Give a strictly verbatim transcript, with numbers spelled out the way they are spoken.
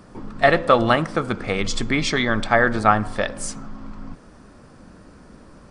Edit the length of the page to be sure your entire design fits.